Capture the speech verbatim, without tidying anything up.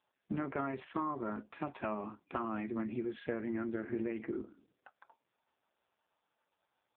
Nogai's father, Tatar, died when he was serving under Hulegu.